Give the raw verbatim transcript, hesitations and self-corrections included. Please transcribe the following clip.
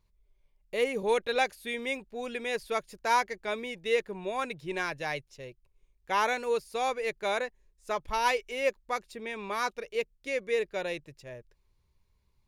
एहि होटलक स्विमिंग पूलमे स्वच्छताक कमी देखि मन घिना जाइत छैक कारण ओ सब एकर सफाइ एक पक्षमे मात्र एक्के बेर करैत छथि।